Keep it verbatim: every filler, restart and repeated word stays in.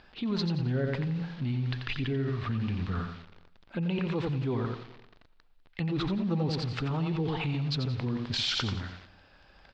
He was an American named Peter Vredenburgh, a native of New York, and was one of the most valuable hands on board the schooner.